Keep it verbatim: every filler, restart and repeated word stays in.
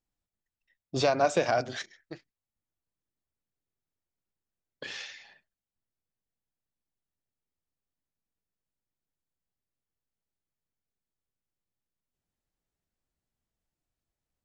Já nasce errado.